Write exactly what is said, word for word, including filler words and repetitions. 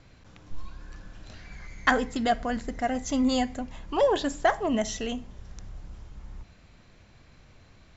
А у тебя пользы короче нету, мы уже сами нашли.